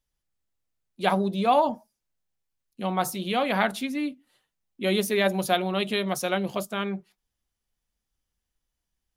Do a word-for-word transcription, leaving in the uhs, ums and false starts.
یهودیا یا مسیحیا یا هر چیزی، یا یه سری از مسلمانایی که مثلا میخواستن